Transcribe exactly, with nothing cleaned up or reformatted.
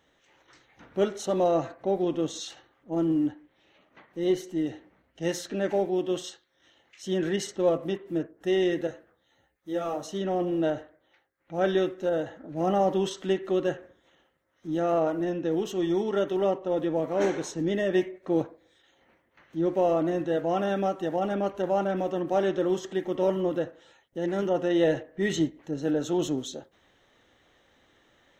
Põltsamaa kogudus on Eesti keskne kogudus, siin ristuvad mitmed teed ja siin on paljud vanad usklikud ja nende usu juured ulatuvad juba kaugesse minevikku. Juba nende vanemad ja vanemate vanemad on paljudel usklikud olnud ja nõnda teie püsite selles usus.